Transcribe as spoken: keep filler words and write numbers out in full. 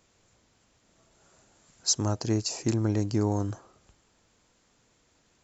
смотреть фильм легион